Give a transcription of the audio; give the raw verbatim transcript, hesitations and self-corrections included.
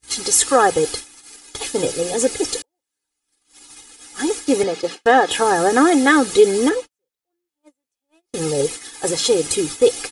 to describe it definitely as a pit. I've given it a fair trial, and I now denounce it as a shade too thick.